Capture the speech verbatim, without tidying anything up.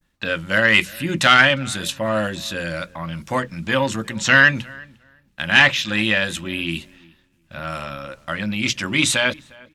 The very few times, as far as uh, on important bills were concerned, and actually as we uh, are in the Easter recess,